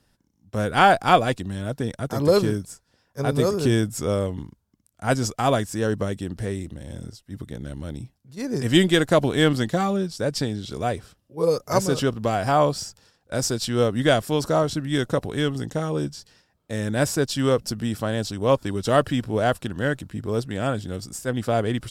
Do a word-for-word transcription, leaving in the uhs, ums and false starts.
but I, I like it, man. I think I think I the kids. I another, think the kids. Um, I just I like to see everybody getting paid, man. There's people getting that money. Get it. If you can get a couple of M's in college, that changes your life. Well, that I'm sets a, you up to buy a house. That sets you up. You got a full scholarship. You get a couple of M's in college, and that sets you up to be financially wealthy. Which our people, African American people, let's be honest, you know, seventy-five, eighty percent